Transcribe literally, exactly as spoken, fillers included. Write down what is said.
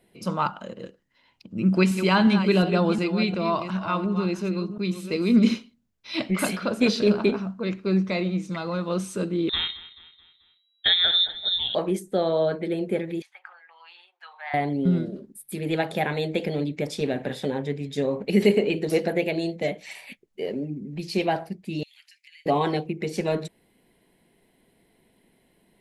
insomma, eh, in questi anni in cui l'abbiamo seguito ha avuto le sue conquiste, quindi qualcosa ce Sì. l'ha, quel, quel carisma, come posso dire. Ho visto delle interviste con lui dove Mm. mm, si vedeva chiaramente che non gli piaceva il personaggio di Joe e dove praticamente ehm, diceva a tutti, a tutte le donne a cui piaceva Joe